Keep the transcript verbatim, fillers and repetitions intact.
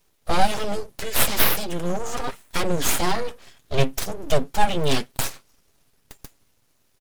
Parle-nous plus facile du Louvre, à nous seuls, le truc de Polignac.